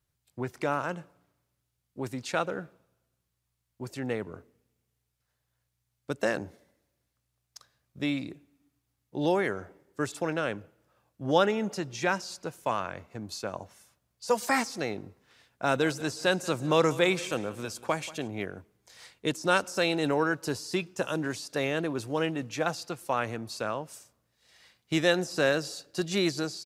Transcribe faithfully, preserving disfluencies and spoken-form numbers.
with God, with each other, with your neighbor. But then, the lawyer, verse twenty-nine, wanting to justify himself. So fascinating. Uh, there's this sense of motivation of this question here. It's not saying in order to seek to understand. It was wanting to justify himself. He then says to Jesus,